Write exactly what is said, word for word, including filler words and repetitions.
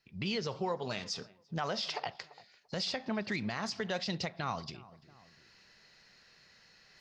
B is a horrible answer. Now let's check. Let's check number three, mass production technology.